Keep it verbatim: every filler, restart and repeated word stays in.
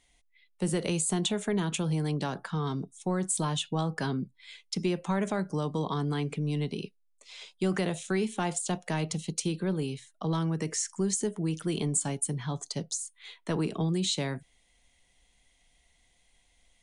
Visit a center for natural healing dot com forward slash welcome to be a part of our global online community. You'll get a free five-step guide to fatigue relief, along with exclusive weekly insights and health tips that we only share